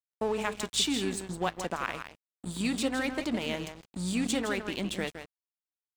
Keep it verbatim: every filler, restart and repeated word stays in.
Well, we have to choose what to buy. You generate the demand, you generate the interest,